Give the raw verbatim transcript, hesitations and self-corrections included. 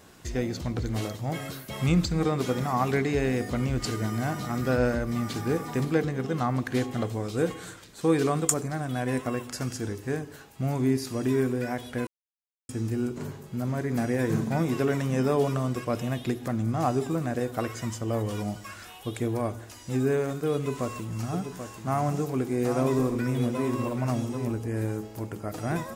ஈஸியாக யூஸ் பண்ணுறதுக்கு நல்லாயிருக்கும். மீம்ஸுங்கிறது வந்து பார்த்திங்கன்னா ஆல்ரெடி பண்ணி வச்சுருக்காங்க அந்த மீம்ஸ். இது டெம்ப்ளேட்டுங்கிறது நாம் க்ரியேட் பண்ண போகிறது. ஸோ இதில் வந்து பார்த்திங்கன்னா நிறைய கலெக்ஷன்ஸ் இருக்குது. மூவிஸ், வடிவேலு, ஆக்டர், செந்தில், இந்த மாதிரி நிறையா இருக்கும். இதில் நீங்கள் ஏதோ ஒன்று வந்து பார்த்திங்கன்னா கிளிக் பண்ணிங்கன்னா அதுக்குள்ளே நிறைய கலெக்ஷன்ஸ் எல்லாம் வரும். ஓகேவா? இது வந்து வந்து பார்த்திங்கன்னா நான் வந்து உங்களுக்கு ஏதாவது ஒரு மீம் வந்து இது மூலமாக நான் வந்து உங்களுக்கு போட்டு காட்டுறேன்.